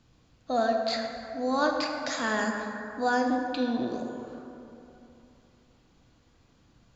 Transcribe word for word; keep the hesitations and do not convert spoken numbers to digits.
But what can one do?